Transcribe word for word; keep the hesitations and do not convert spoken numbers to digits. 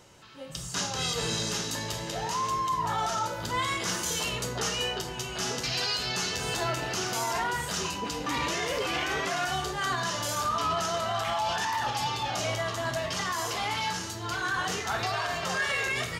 It's so oh, fancy, please. So fancy, please. No, not at all. In another dimension.